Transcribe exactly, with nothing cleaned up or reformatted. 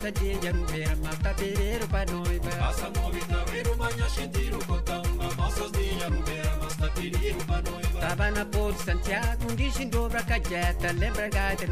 tadia ruber mata pereiro pa noiva. Passa movita viro manha xetiro cotanga. Moças dia ruber mata pereiro pa noiva. Tava na Porto Santiago, um guiche em dobra cajeta. Lembra gata